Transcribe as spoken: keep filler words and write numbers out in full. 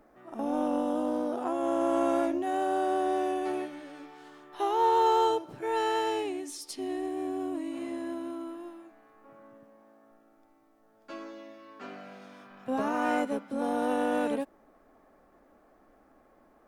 All honor, all praise to you. By the blood of